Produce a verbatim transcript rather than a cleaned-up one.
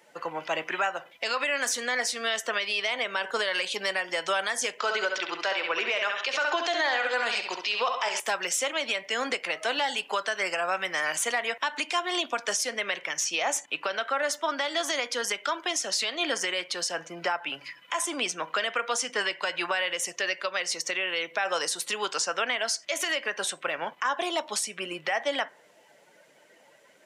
como para el privado. El gobierno nacional asumió esta medida en el marco de la Ley General de Aduanas y el Código Tributario Boliviano, que facultan al órgano ejecutivo a establecer mediante un decreto la alícuota del gravamen arancelario aplicable en la importación de mercancías y cuando correspondan los derechos de compensación y los derechos antidumping. Asimismo, con el propósito de coadyuvar en el sector de comercio exterior en el pago de sus tributos aduaneros, este decreto supremo abre la posibilidad de la